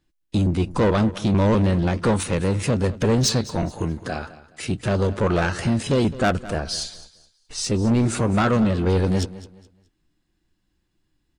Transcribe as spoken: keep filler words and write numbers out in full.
indicó Ban Ki-moon en la conferencia de prensa conjunta, citado por la agencia y Tartas, según informaron el viernes.